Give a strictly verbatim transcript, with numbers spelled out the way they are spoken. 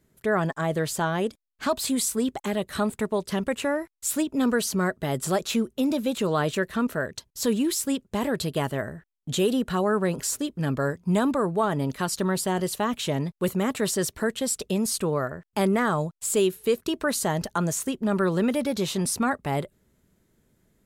on either side helps you sleep at a comfortable temperature. Sleep Number Smart Beds let you individualize your comfort so you sleep better together. J D Power ranks Sleep Number number one in customer satisfaction with mattresses purchased in-store. And now, save fifty percent on the Sleep Number Limited Edition Smart Bed